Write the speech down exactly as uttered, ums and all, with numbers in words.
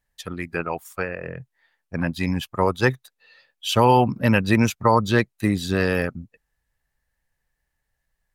a leader of uh, an Genius project. So, an Genius project is a